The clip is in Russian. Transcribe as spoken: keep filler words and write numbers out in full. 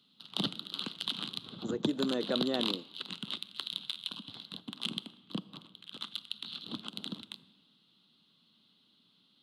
закиданная камнями.